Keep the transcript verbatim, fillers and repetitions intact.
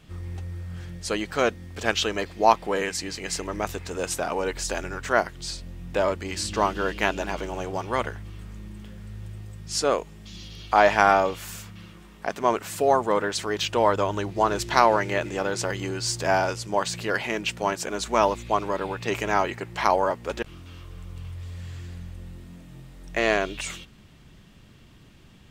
So you could potentially make walkways using a similar method to this that would extend and retract. That would be stronger again than having only one rotor. So, I have, at the moment, four rotors for each door, though only one is powering it and the others are used as more secure hinge points, and as well, if one rotor were taken out, you could power up a different. And